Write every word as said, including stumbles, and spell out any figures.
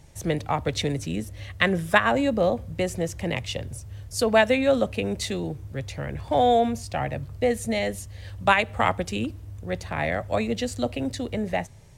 opportunities and valuable business connections. So whether you're looking to return home, start a business, buy property, retire, or you're just looking to invest